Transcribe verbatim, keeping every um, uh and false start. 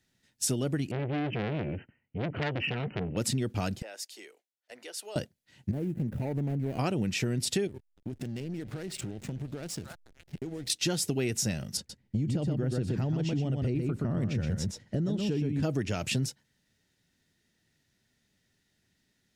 Celebrity interviews or news, you call the shots on what's in your podcast queue. And guess what? Now you can call them on your auto insurance too with the Name Your Price tool from Progressive. It works just the way it sounds. You, you tell, tell Progressive, Progressive how much you want to pay, pay for car insurance, insurance and they'll, and they'll show you coverage options